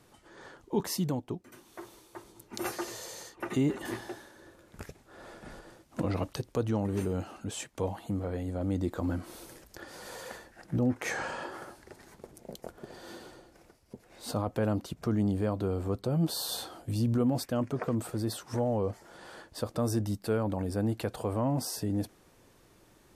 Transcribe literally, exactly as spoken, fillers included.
occidentaux. Et bon, j'aurais peut-être pas dû enlever le, le support, il, il va m'aider quand même. Donc ça rappelle un petit peu l'univers de Votoms. Visiblement c'était un peu comme faisaient souvent euh, certains éditeurs dans les années quatre-vingts. C'est une